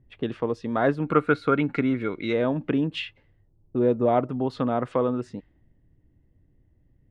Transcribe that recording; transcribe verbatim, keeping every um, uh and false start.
Acho que ele falou assim, mais um professor incrível. E é um print do Eduardo Bolsonaro falando assim.